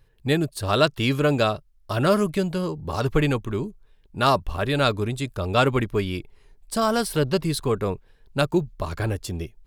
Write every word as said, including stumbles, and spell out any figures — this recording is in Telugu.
నేను చాలా తీవ్రంగా అనారోగ్యంతో బాధపడినప్పుడు నా భార్య నా గురించి కంగారుపడిపోయి, చాలా శ్రద్ధ తీసుకోవటం నాకు బాగా నచ్చింది.